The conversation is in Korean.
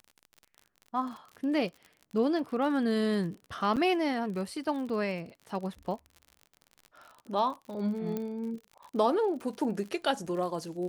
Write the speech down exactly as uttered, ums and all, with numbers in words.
아, 근데 너는 그러면은 밤에는 한 몇 시 정도에 자고 싶어? 나? 응. 음, 나는 보통 늦게까지 놀아가지고